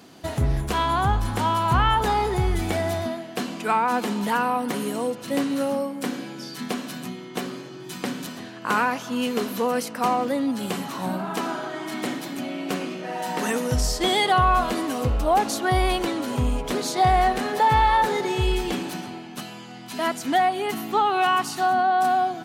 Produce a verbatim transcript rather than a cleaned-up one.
Hallelujah. Driving down the open roads, I hear a voice calling me home, where we'll sit on an old porch swing and we can share a melody that's made for our soul.